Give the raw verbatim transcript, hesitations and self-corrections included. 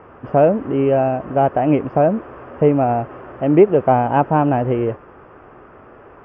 sớm, đi ra trải nghiệm sớm. Khi mà em biết được à, a Farm này thì